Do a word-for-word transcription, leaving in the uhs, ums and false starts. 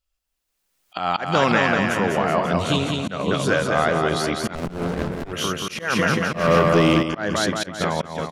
Uh, I've known Adam for a while, and he knows that I was the first chairman of the Privacy Technology